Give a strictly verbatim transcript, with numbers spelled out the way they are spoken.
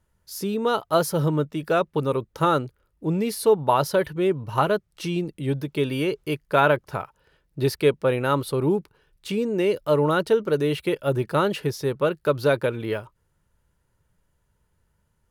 सीमा असहमति का पुनरुत्थान उन्नीस सौ बासठ में भारत चीन युद्ध के लिए एक कारक था, जिसके परिणामस्वरूप चीन ने अरुणाचल प्रदेश के अधिकांश हिस्से पर कब्जा कर लिया।